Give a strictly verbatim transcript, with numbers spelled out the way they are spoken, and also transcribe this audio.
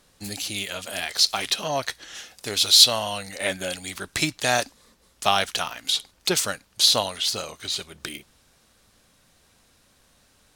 in the key of X. I talk, there's a song, and then we repeat that five times. Different songs, though, because it would be